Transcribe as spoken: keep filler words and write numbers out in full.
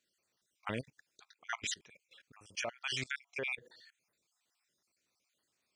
Нали? Така мислите. Означава да живеете